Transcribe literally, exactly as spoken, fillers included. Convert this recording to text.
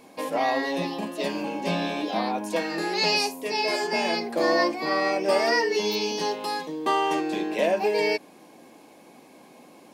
frolicked in the autumn mist in the land called Honolulu. Together